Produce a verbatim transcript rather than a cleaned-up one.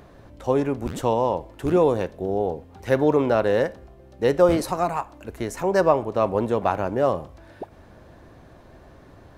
더위를 무척 두려워했고 대보름날에 내 더위 서가라 이렇게 상대방보다 먼저 말하면